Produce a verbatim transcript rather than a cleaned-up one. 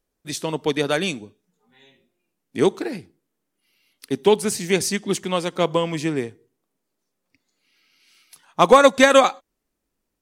estão no poder da língua? Amém. Eu creio. E todos esses versículos que nós acabamos de ler. Agora eu quero